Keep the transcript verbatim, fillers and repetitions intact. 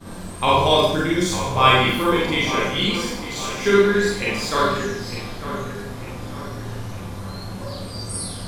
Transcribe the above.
Alcohols produced by the fermentation of yeast, sugars, and starches.